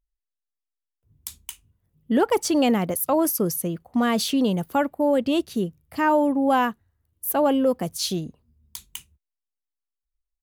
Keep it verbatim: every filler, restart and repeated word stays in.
Lokacin yana da tsawo sosai kuma shi ne na farko da yake kawo ruwa tsawon lokaci.